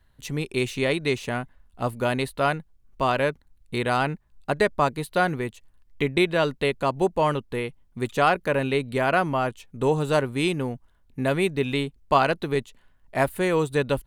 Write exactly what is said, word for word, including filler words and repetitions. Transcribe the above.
ਪੱਛਮੀ ਏਸ਼ੀਆਈ ਦੇਸ਼ਾਂ ਅਫ਼ਗ਼ਾਨਿਸਤਾਨ, ਭਾਰਤ, ਇਰਾਨ ਅਤੇ ਪਾਕਿਸਤਾਨ ਵਿੱਚ ਟਿੱਡੀ ਦਲ ਤੇ ਕਾਬੂ ਪਾਉਣ ਉੱਤੇ ਵਿਚਾਰ ਕਰਨ ਲਈ ਗਿਆਰਾਂ ਮਾਰਚ, ਦੋ ਹਜ਼ਾਰ ਵੀਹ ਨੂੰ ਨਵੀਂ ਦਿੱਲੀ, ਭਾਰਤ ਵਿੱਚ ਐੱਫ ਏ ਓਜ਼ ਦੇ ਦਫ਼ਤਰ